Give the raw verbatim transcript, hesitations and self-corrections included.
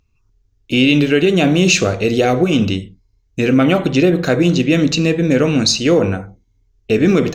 Irindiro ry'enyamaishwa erya Bwindi nirimanywa kugira ebika bingi by'emiti n'ebimera omu nsi yoona, ebimwe